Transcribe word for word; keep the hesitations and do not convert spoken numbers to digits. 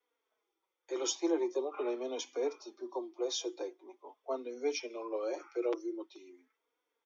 È lo stile ritenuto dai meno esperti più complesso e tecnico, quando invece non lo è per ovvi motivi.